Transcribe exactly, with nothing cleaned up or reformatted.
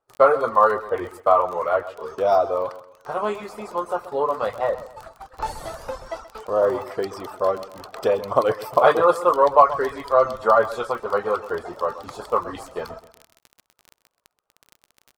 Better than Mario Party's battle mode, actually. Yeah, though. How do I use these ones that float on my head? Where are you, Crazy Frog? You dead motherfucker. I noticed the robot Crazy Frog drives just like the regular Crazy Frog. He's just a reskin.